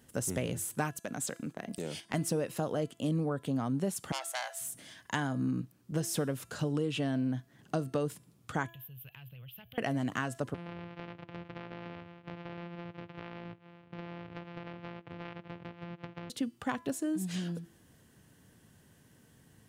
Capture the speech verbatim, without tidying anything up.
the space. Mm-hmm. That's been a certain thing. Yeah. And so it felt like in working on this process, um, the sort of collision of both practices as they were separate and then as the pro- two practices. Mm-hmm.